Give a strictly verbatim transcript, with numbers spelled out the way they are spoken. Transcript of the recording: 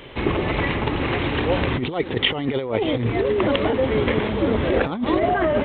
You'd like to try and get away. Can't?